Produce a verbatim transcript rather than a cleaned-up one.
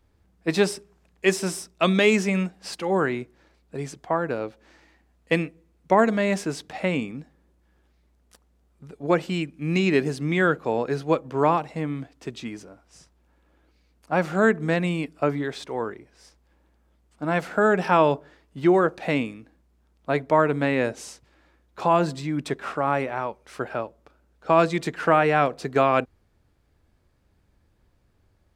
It's just, it's this amazing story that he's a part of. And Bartimaeus' pain, what he needed, his miracle, is what brought him to Jesus. I've heard many of your stories, and I've heard how your pain, like Bartimaeus, caused you to cry out for help, caused you to cry out to God.